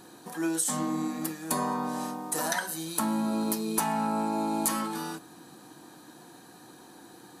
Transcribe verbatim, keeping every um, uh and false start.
sur ta vie.